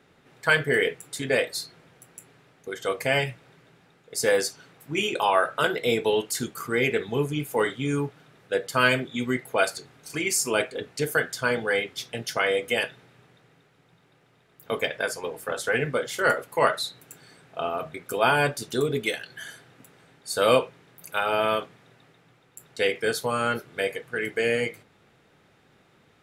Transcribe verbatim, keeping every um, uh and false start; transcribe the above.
Time period, two days. Pushed OK. It says, we are unable to create a movie for you the time you requested. Please select a different time range and try again. Okay, that's a little frustrating, but sure, of course. Uh, be glad to do it again. So, uh, take this one, make it pretty big.